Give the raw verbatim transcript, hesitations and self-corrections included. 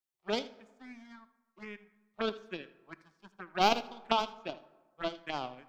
Great to see you in person, which is just a radical concept right now.